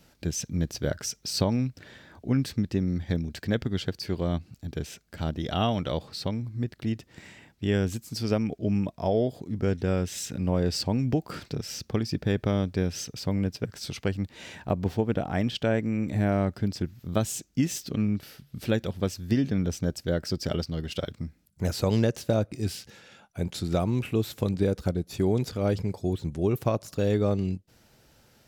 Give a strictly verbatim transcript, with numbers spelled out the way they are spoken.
des Netzwerks Song und mit dem Helmut Kneppe, Geschäftsführer des K D A und auch Song-Mitglied. Wir sitzen zusammen, um auch über das neue Songbook, das Policy Paper des Song-Netzwerks zu sprechen. Aber bevor wir da einsteigen, Herr Künzel, was ist und vielleicht auch was will denn das Netzwerk Soziales neu gestalten? Das Song-Netzwerk ist ein Zusammenschluss von sehr traditionsreichen großen Wohlfahrtsträgern,